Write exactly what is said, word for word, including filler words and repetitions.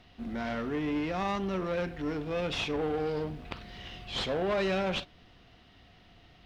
Mary on the Red River shore. So I asked